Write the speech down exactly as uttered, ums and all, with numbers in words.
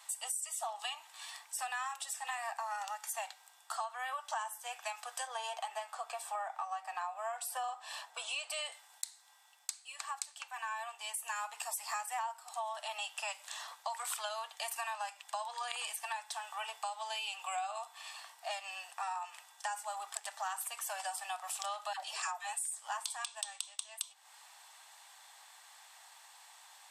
it's dissolving. So now I'm just gonna, uh, like I said, cover it with plastic, then put the lid, and then cook it for uh, like an hour or so. But you do, you have to keep an eye on this now because it has the alcohol and it could overflow. It's gonna like bubbly, it's gonna turn really bubbly and grow, and um, that's why we put the plastic so it doesn't overflow. But it happens. Last time that I did this,